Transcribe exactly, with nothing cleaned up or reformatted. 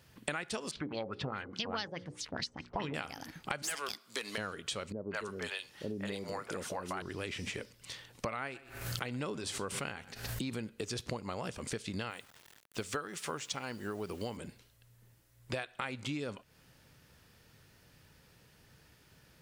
And I tell this to people all the time. It was like the first like oh yeah. Together. I've never been married, so I've never, never been in any, any more than a four or five relationship. But I, I know this for a fact. Even at this point in my life, I'm fifty-nine. The very first time you're with a woman, that idea of